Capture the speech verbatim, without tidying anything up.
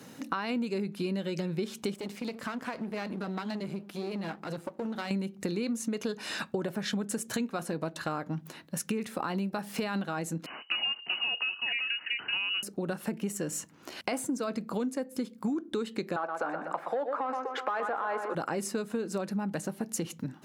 einige Hygieneregeln wichtig, denn viele Krankheiten werden über mangelnde Hygiene, also verunreinigte Lebensmittel oder verschmutztes Trinkwasser übertragen. Das gilt vor allen Dingen bei Fernreisen. Oder vergiss es. Essen sollte grundsätzlich gut durchgegart sein. Auf Rohkost, Speiseeis oder Eiswürfel sollte man besser verzichten.